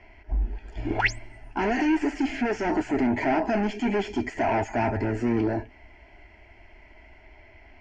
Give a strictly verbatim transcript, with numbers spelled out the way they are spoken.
Allerdings ist die Fürsorge für den Körper nicht die wichtigste Aufgabe der Seele.